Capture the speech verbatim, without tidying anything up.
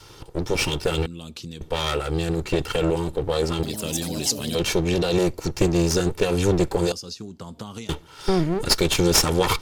ou pour chanter en une langue qui n'est pas la mienne ou qui est très loin, comme par exemple l'italien ou l'espagnol, je suis obligé d'aller écouter des interviews, des conversations où tu n'entends rien. Mm-hmm. Parce que tu veux savoir